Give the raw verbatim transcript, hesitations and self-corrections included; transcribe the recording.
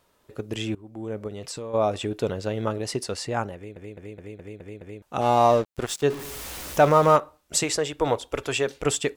jako drží hubu nebo něco a že ju to nezajímá, kde si co si, já nevím, vím, vím, vím, vím, vím, vím. A prostě ta máma se jí snaží pomoct, protože prostě